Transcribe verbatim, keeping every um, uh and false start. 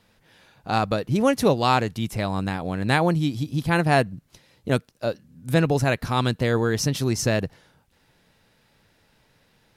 Uh, but he went into a lot of detail on that one. And that one, he he, he kind of had, you know, uh, Venables had a comment there where he essentially said,